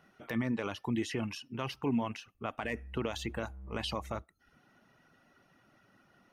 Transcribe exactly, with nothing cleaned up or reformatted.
tractament de les condicions dels pulmons, la paret toràcica, l'esòfag.